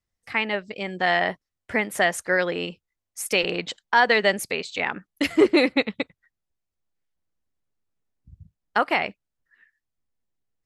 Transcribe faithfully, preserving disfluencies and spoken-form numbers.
kind of in the princess girly stage other than Space Jam. Okay.